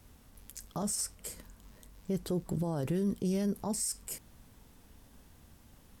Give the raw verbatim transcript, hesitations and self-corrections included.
Ask. Jeg tok Varun i en ask.